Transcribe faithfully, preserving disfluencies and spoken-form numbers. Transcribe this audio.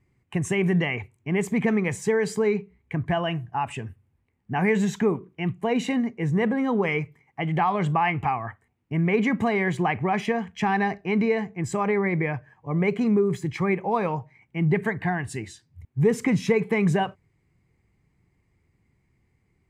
can save the day, and it's becoming a seriously compelling option. Now here's the scoop. Inflation is nibbling away at your dollar's buying power, and major players like Russia, China, India, and Saudi Arabia are making moves to trade oil in different currencies. This could shake things up